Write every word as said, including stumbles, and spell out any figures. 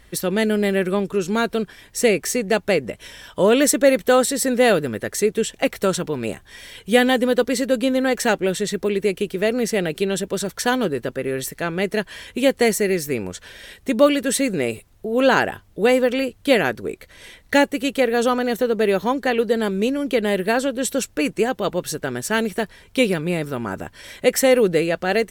πιστωμένων ενεργών κρουσμάτων σε εξήντα πέντε. Όλες οι περιπτώσεις συνδέονται μεταξύ τους εκτός από μία. Για να αντιμετωπίσει τον κίνδυνο εξάπλωσης, η πολιτιακή κυβέρνηση ανακοίνωσε πως αυξάνονται τα περιοριστικά μέτρα για τέσσερις δήμους. Την πόλη του Σίδνεϊ, Γουλάρα, Waverley και Randwick. Κάτοικοι και εργαζόμενοι αυτών των περιοχών καλούνται να μείνουν και να εργάζονται στο σπίτι από απόψε τα μεσάνυχτα και για μία εβδομάδα. Εξαιρούνται οι απαραίτητοι